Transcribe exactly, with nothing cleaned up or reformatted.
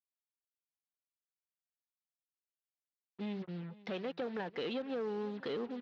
Ừm, thì nói chung là, kiểu, giống như, kiểu